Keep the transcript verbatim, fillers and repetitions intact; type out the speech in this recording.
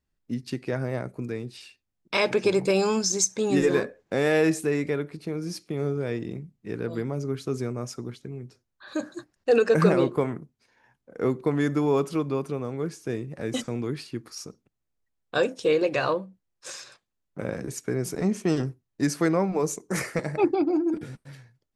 e tinha que arranhar com o dente. É, porque ele tem uns E espinhos, ele né? é, é esse daí que era o que tinha os espinhos aí. Ele é bem mais gostosinho. Nossa, eu gostei muito. Eu nunca Eu comi. comi, eu comi do outro, do outro eu não gostei. Aí são dois tipos. Ok, legal. É, experiência. Enfim, isso foi no almoço.